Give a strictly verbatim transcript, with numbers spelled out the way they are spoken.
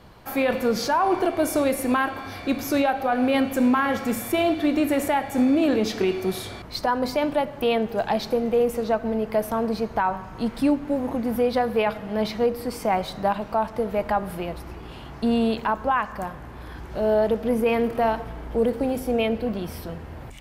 A oferta já ultrapassou esse marco e possui atualmente mais de cento e dezessete mil inscritos. Estamos sempre atentos às tendências da comunicação digital e que o público deseja ver nas redes sociais da Record T V Cabo Verde. E a placa uh, representa o reconhecimento disso.